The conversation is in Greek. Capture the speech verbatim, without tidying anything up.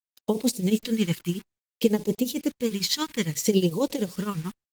όπως την έχει τον ηρευτή και να πετύχετε περισσότερα σε λιγότερο χρόνο